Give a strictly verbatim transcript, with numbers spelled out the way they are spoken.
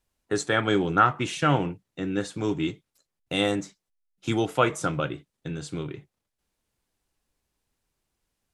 His family will not be shown in this movie, and he will fight somebody in this movie.